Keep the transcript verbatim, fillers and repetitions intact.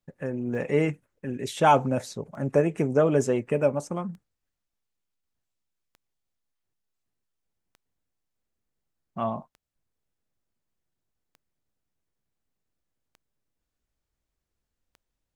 الايه الشعب نفسه. انت ليك في دولة زي كده مثلا؟ اه.